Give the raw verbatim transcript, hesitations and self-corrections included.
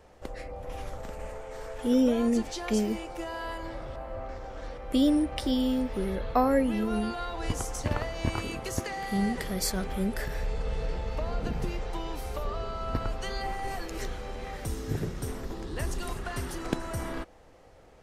Pinky, Pinky, where are you? Pink, I saw Pink.